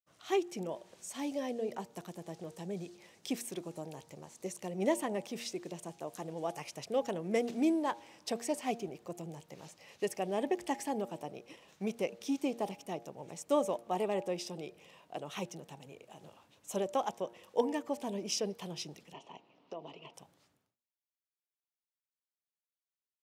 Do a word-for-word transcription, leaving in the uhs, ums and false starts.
ハイティの災害のあった方たちのために寄付することになっています。ですから皆さんが寄付してくださったお金も私たちのお金もみんな直接ハイティに行くことになっています。ですからなるべくたくさんの方に見て聞いていただきたいと思います。どうぞ我々と一緒にあのハイティのためにあのそれとあと音楽を一緒に楽しんでください。どうもありがとう。